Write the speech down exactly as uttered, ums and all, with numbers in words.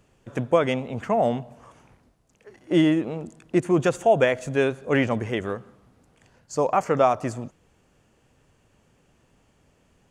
the bug in, in Chrome, it, it will just fall back to the original behavior. So after that is